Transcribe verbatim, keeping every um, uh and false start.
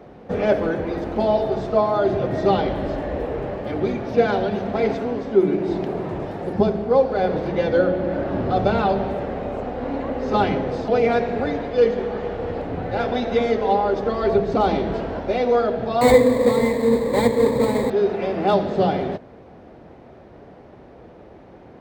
Effort is called the Stars of Science, and we challenged high school students to put programs together about science. We had three divisions that we gave our Stars of Science. They were applied sciences, natural sciences, and health science.